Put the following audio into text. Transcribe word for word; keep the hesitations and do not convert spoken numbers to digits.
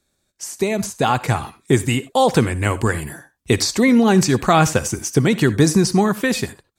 Stamps dot com is the ultimate no-brainer. It streamlines your processes to make your business more efficient,